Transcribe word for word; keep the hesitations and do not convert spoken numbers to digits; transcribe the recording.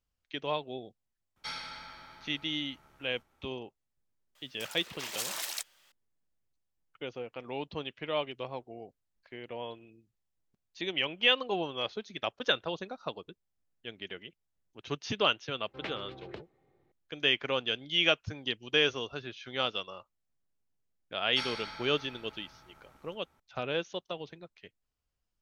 기도 하고 디디 랩도 이제 하이톤이잖아. 그래서 약간 로우톤이 필요하기도 하고 그런 지금 연기하는 거 보면 나 솔직히 나쁘지 않다고 생각하거든. 연기력이 뭐 좋지도 않지만 나쁘지 않은 정도. 근데 그런 연기 같은 게 무대에서 사실 중요하잖아. 그러니까 아이돌은 보여지는 것도 있으니까 그런 거 잘했었다고 생각해.